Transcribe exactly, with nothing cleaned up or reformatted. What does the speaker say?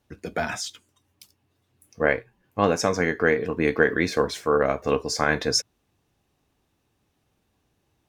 the best. Right. Well, that sounds like a great, it'll be a great resource for uh, political scientists.